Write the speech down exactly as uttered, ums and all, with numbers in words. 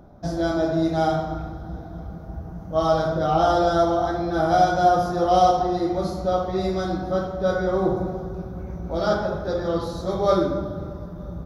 الإسلام دينا. قال تعالى: وأن هذا صراطي مستقيما فاتبعوه ولا تتبعوا السبل